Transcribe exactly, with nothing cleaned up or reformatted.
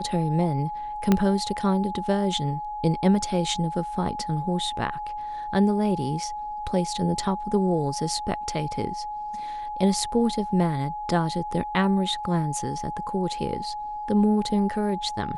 military men composed a kind of diversion in imitation of a fight on horseback, and the ladies, placed on the top of the walls as spectators, in a sportive manner darted their amorous glances at the courtiers, the more to encourage them.